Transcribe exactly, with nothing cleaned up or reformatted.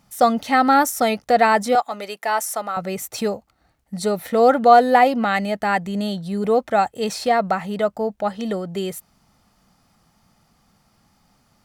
सङ्ख्यामा संयुक्त राज्य अमेरिका समावेश थियो, जो फ्लोरबललाई मान्यता दिने युरोप र एसियाबाहिरको पहिलो देश।